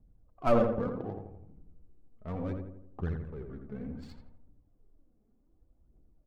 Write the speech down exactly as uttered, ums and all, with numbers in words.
I like purple. I don't like grape flavored things.